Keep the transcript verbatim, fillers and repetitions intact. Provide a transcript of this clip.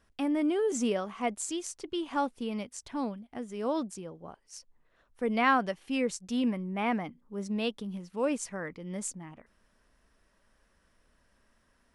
And the new zeal had ceased to be healthy in its tone as the old zeal was, for now the fierce demon Mammon was making his voice heard in this matter.